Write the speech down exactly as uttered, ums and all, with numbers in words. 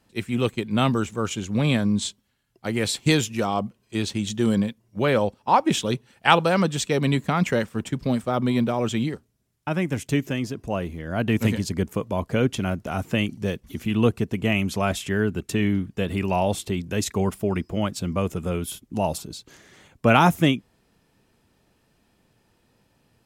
if you look at numbers versus wins, I guess his job is he's doing it well. Obviously, Alabama just gave him a new contract for two point five million dollars a year. I think there's two things at play here. I do think okay. he's a good football coach, and I, I think that if you look at the games last year, the two that he lost, he they scored forty points in both of those losses. But I think